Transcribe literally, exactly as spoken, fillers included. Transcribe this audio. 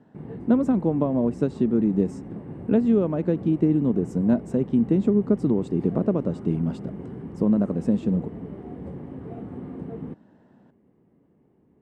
ナムさんこんばんは、お久しぶりです。ラジオは毎回聞いているのですが、最近転職活動をしていてバタバタしていました。そんな中で先週の